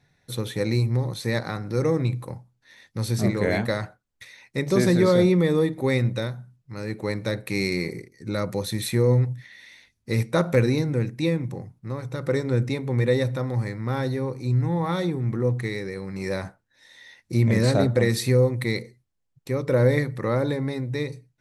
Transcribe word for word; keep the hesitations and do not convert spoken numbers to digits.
socialismo sea andrónico. No sé si Ok. lo ubica. Sí, Entonces sí, yo sí. ahí me doy cuenta, me doy cuenta que la oposición está perdiendo el tiempo, ¿no? Está perdiendo el tiempo. Mira, ya estamos en mayo y no hay un bloque de unidad. Y me da la Exacto. impresión que, que otra vez probablemente